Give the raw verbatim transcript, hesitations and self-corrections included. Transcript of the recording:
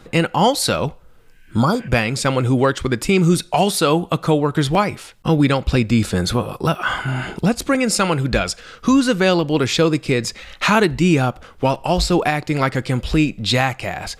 and also might bang someone who works with a team who's also a coworker's wife. Oh, we don't play defense. Well, let, let's bring in someone who does. Who's available to show the kids how to D-up while also acting like a complete jackass?